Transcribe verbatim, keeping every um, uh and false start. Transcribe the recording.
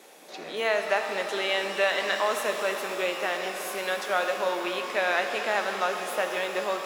Yes, definitely, and uh, and also I played some great tennis, you know, throughout the whole week. Uh, I think I haven't lost the set during the whole